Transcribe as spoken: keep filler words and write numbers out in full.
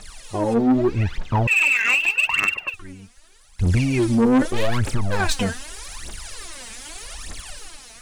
Oh, if only to be more Oracle Master.